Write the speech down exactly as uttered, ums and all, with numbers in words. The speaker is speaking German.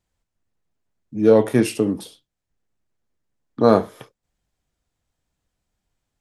Ja, okay, stimmt. Ah,